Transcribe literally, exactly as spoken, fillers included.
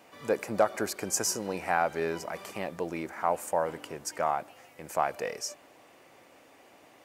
that conductors consistently have is, I can't believe how far the kids got in five days.